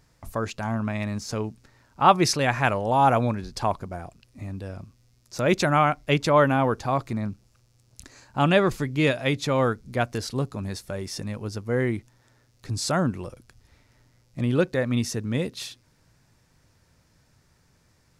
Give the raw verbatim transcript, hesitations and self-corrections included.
my first Ironman, and so obviously I had a lot I wanted to talk about. And um, so H R, H R and I were talking, and I'll never forget, H R got this look on his face, and it was a very concerned look. And he looked at me and he said, Mitch,